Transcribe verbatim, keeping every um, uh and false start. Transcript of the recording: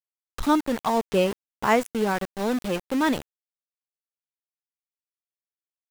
Pumpkin Aldgate buys the article and pays the money.